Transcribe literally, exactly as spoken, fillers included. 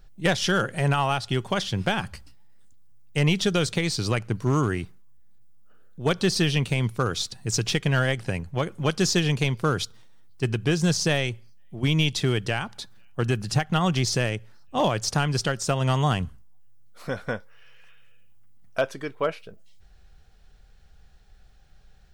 Yeah, sure. And I'll ask you a question back. In each of those cases, like the brewery, what decision came first? It's a chicken or egg thing. What what decision came first? Did the business say, we need to adapt? Or did the technology say, oh, it's time to start selling online? That's a good question.